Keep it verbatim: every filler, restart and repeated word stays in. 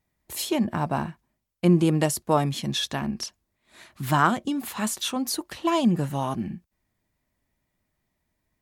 Pfchen aber, in dem das Bäumchen stand, war ihm fast schon zu klein geworden.